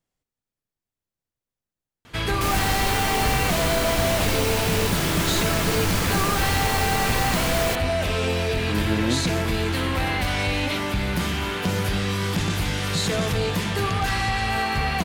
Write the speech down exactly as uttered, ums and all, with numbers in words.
Show me the way.